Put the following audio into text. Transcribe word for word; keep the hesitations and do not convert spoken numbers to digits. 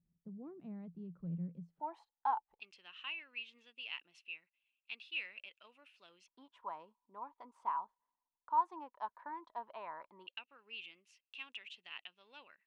The warm air at the equator is forced up into the higher regions of the atmosphere, and here it overflows each way, north and south, causing a, a current of air in the upper regions counter to that of the lower.